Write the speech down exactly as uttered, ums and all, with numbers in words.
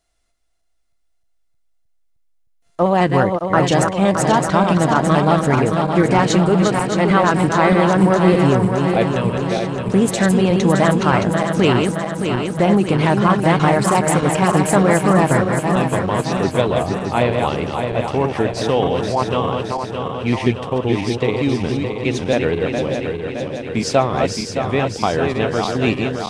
Oh Edward, I just can't stop talking about my love for you, your dashing good looks, and how I'm entirely unworthy of you. I've known it. Please turn me into a vampire, please. Then we can have hot vampire sex in this cabin somewhere forever. I'm a monster, Bella. I am a tortured soul. It's not. You should totally stay human. It's better this way. Besides, vampires never sleep.